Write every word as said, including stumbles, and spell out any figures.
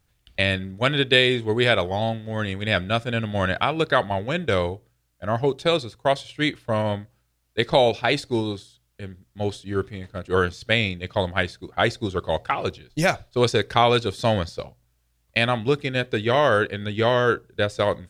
And one of the days where we had a long morning, we didn't have nothing in the morning, I look out my window, and our hotels is across the street from, they call high schools in most European countries, or in Spain, they call them high school. High schools are called colleges. Yeah. So it's a college of so-and-so. And I'm looking at the yard, and the yard that's out in